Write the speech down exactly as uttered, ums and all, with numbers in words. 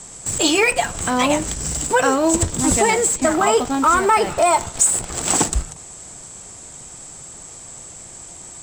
Here we go. Oh, I got put, oh my put goodness. the Here, weight on, on my hips.